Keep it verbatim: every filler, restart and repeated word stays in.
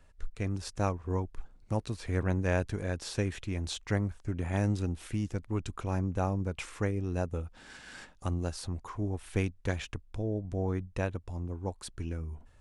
came the stout rope, knotted here and there to add safety and strength to the hands and feet that were to climb down that frail ladder, unless some cruel fate dashed the poor boy dead upon the rocks below.